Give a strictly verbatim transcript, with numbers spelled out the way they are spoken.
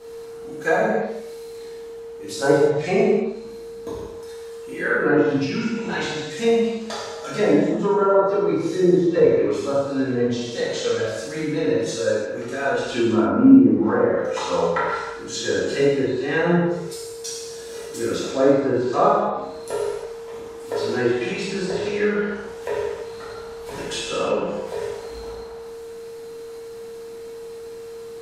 Okay? It's nice and pink. Here, nice and juicy, nice and pink. Again, this was a relatively thin steak. It was less than an inch thick, so at three minutes, uh, we got us to uh, medium rare. So we're just going to take this down. We're going to slice this up. Some nice pieces here, like so.